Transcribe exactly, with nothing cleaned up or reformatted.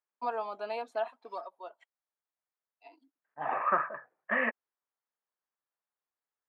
الرمضانية بصراحة بتبقى أفورة. يعني